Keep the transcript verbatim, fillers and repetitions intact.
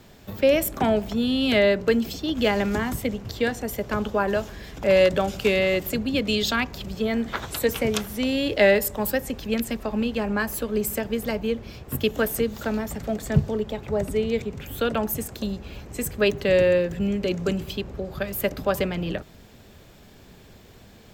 fait, ce qu'on vient euh, bonifier également, c'est les kiosques à cet endroit-là. Euh, donc, euh, tu sais, oui, il y a des gens qui viennent socialiser. Euh, ce qu'on souhaite, c'est qu'ils viennent s'informer également sur les services de la ville, ce qui est possible, comment ça fonctionne pour les cartes loisirs et tout ça. Donc, c'est ce qui, c'est ce qui va être euh, venu d'être bonifié pour euh, cette troisième année-là.